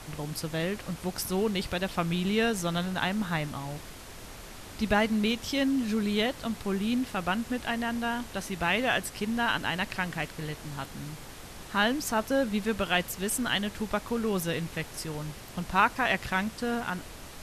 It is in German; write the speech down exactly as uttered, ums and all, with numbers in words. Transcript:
Syndrom zur Welt und wuchs so nicht bei der Familie, sondern in einem Heim auf. Die beiden Mädchen, Juliette und Pauline, verband miteinander, dass sie beide als Kinder an einer Krankheit gelitten hatten. Halms hatte, wie wir bereits wissen, eine Tuberkulose-Infektion und Parker erkrankte an